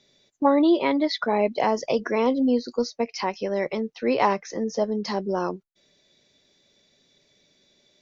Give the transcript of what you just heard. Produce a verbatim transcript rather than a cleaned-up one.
Farnie and described as "a grand musical spectacular in three acts and seven tableaux".